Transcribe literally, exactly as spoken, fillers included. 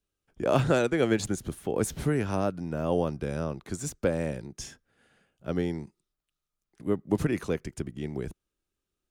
Yeah, I think I mentioned this before. It's pretty hard to nail one down because this band, I mean, we're we're pretty eclectic to begin with.